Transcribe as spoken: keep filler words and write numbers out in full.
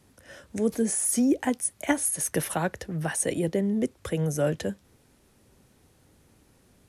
wurde sie als erstes gefragt, was er ihr denn mitbringen sollte.